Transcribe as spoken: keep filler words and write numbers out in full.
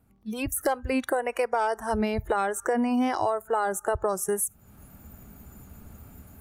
leaves complete करने के बाद हमें फ्लावर्स करने हैं और फ्लावर्स का प्रोसेस